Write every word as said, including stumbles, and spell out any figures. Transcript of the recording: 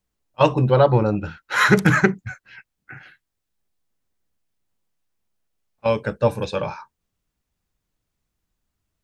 اه كنت بلعب هولندا. اه كانت طفره صراحه.